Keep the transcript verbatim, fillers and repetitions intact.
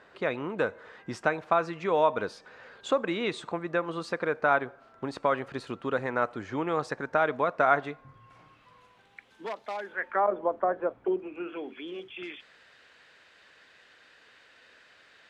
que ainda está em fase de obras. Sobre isso, convidamos o secretário municipal de infraestrutura, Renato Júnior. Secretário, boa tarde. Boa tarde, Zé Carlos. Boa tarde a todos os ouvintes.